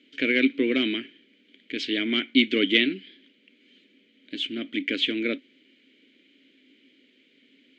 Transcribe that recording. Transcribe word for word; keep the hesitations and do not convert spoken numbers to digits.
descargar el programa que se llama Hydrogen. Es una aplicación gratuita.